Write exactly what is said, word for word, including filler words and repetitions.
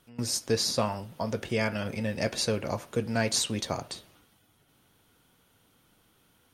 sings this song on the piano in an episode of Goodnight, Sweetheart.